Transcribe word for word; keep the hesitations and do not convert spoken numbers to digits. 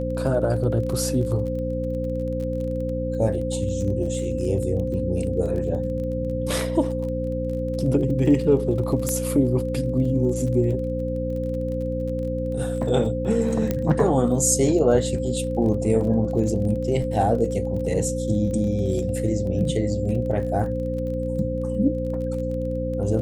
Caraca, não é possível. Cara, eu te juro, eu cheguei a ver um pinguim no Guarujá. Que doideira, mano. Como você foi ver o pinguim nas ideias? Então, eu não sei, eu acho que, tipo, tem alguma coisa muito errada que acontece que, infelizmente, eles vêm pra cá. Mas eu